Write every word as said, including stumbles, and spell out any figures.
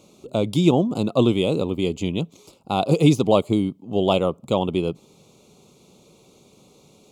uh, Guillaume and Olivier, Olivier Junior, uh, he's the bloke who will later go on to be the